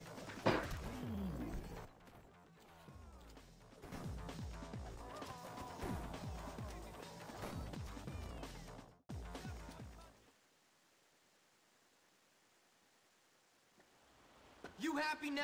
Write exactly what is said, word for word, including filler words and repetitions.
You happy now?